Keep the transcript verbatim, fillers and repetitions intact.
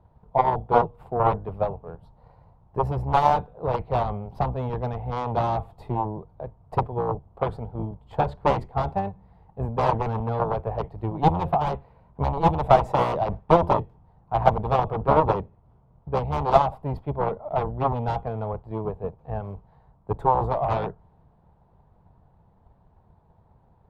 all built for developers. This is not like um, something you're going to hand off to a typical person who just creates content, and they're going to know what the heck to do. Even if I, I mean, even if I say I built it, I have a developer build it, they hand it off, these people are, are really not going to know what to do with it. Um, the tools are